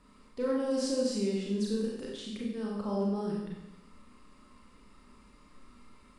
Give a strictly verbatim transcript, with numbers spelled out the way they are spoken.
There were no associations with it that she could now call to mind.